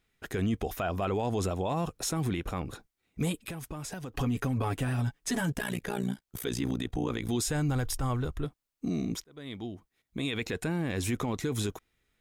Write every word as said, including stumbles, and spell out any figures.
Reconnu pour faire valoir vos avoirs sans vous les prendre. Mais quand vous pensez à votre premier compte bancaire, tu sais, dans le temps à l'école, là, vous faisiez vos dépôts avec vos scènes dans la petite enveloppe. Là. Hum, c'était bien beau. Mais avec le temps, à ce vieux compte-là vous a coûté